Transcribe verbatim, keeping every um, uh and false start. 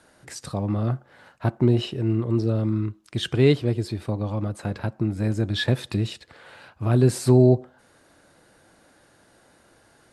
Trauma hat mich in unserem Gespräch, welches wir vor geraumer Zeit hatten, sehr, sehr beschäftigt, weil es so